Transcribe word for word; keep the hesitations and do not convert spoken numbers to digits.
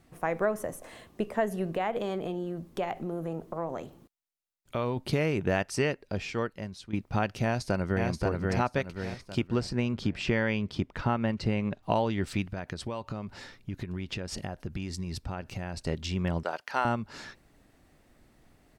fibrosis, because you get in and you get moving early. Okay, that's it. A short and sweet podcast on a very important very topic. Very keep listening, keep sharing, keep commenting. All your feedback is welcome. You can reach us at the Bees Knees Podcast at gmail dot com.